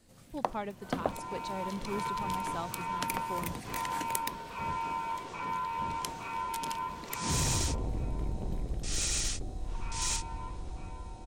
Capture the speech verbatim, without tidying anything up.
Well, part of the task which I had imposed upon myself is now performed.